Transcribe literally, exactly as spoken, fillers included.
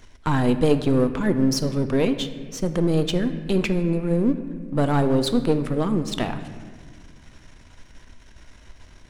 "I beg your pardon, Silverbridge," said the Major, entering the room, "but I was looking for Longstaff."